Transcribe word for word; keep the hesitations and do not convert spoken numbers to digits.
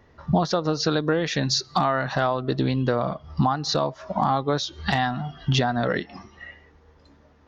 Most of the celebrations are held between the months of August and January.